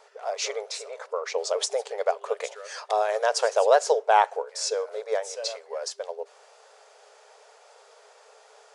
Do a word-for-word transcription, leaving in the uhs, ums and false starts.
uh, shooting T V commercials, I was thinking about cooking. Uh, and that's why I thought, well, that's a little backwards, so maybe I need to uh, spend a little